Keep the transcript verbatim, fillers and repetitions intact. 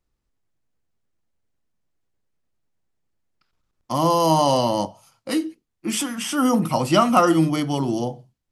哦，哎，是是用烤箱还是用微波炉？